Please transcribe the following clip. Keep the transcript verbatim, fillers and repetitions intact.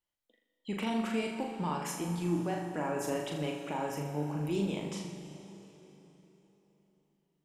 You can create bookmarks in your web browser to make browsing more convenient.